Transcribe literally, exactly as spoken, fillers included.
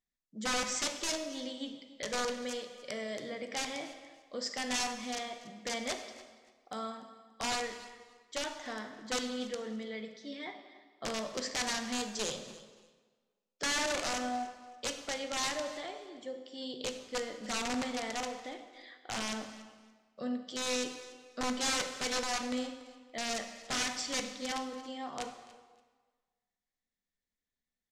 जो second lead role में लड़का है उसका नाम है बेनेट, और चौथा जो लीड रोल में लड़की है उसका नाम है जेन। तो एक परिवार होता है जो कि एक गांव में रह रहा होता है। उनके उनके परिवार में पांच लड़कियां होती हैं और